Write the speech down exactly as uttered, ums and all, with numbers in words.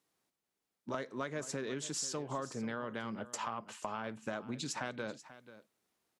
like like I said, it was just so hard to narrow down a top five that we just had to